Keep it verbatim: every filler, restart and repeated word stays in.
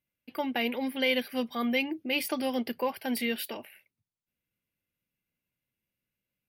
Hij komt bij een onvolledige verbranding meestal door een tekort aan zuurstof.